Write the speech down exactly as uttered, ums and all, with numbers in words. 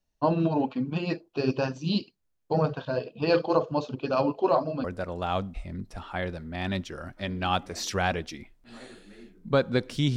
تنمر وكمية تهزيء فوق ما تتخيل. هي الكرة في مصر كده أو الكرة عموما. That allowed him to hire the manager and not the strategy. But the key